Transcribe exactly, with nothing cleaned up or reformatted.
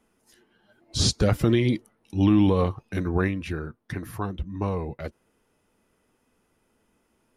Stephanie, Lula, and Ranger confront Mo at